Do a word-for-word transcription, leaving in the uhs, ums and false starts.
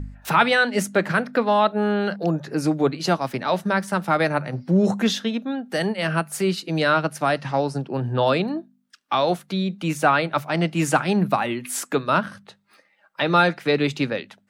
Fabian ist bekannt geworden und so wurde ich auch auf ihn aufmerksam. Fabian hat ein Buch geschrieben, denn er hat sich im Jahre zweitausendneun auf die Design, auf eine Designwalz gemacht. Einmal quer durch die Welt.